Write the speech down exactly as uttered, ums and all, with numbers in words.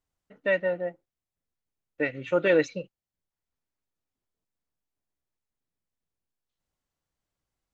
对对对对，你说对了，信